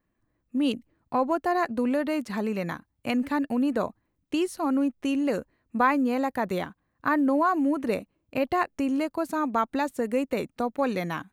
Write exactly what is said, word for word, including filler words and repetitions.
ᱢᱤᱫ ᱚᱵᱚᱛᱟᱨᱟᱜ ᱫᱩᱞᱟᱹᱲ ᱨᱮᱭ ᱡᱷᱟᱹᱞᱤ ᱞᱮᱱᱟ, ᱮᱱᱠᱷᱟᱱ ᱩᱱᱤ ᱫᱚ ᱛᱤᱥᱦᱚᱸ ᱱᱩᱭ ᱛᱤᱨᱞᱟᱹ ᱵᱟᱭ ᱧᱮᱞ ᱟᱠᱟᱫᱮᱭᱟ ᱟᱨ ᱱᱚᱣᱟ ᱢᱩᱫᱽᱨᱮ ᱮᱴᱟᱜ ᱛᱤᱨᱞᱟᱹ ᱠᱚ ᱥᱟᱣ ᱵᱟᱯᱞᱟ ᱥᱟᱹᱜᱟᱹᱭ ᱛᱮᱭ ᱛᱚᱯᱚᱞ ᱞᱮᱱᱟ ᱾